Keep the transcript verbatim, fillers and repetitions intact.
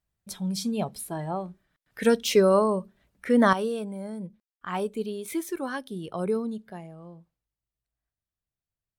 정신이 없어요. 그렇지요. 그 나이에는 아이들이 스스로 하기 어려우니까요.